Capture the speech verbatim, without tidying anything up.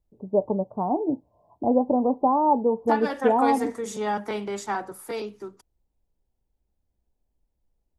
se quiser comer carne, mas é frango assado, frango Sabe outra coisa desfiado. que o Jean tem deixado feito?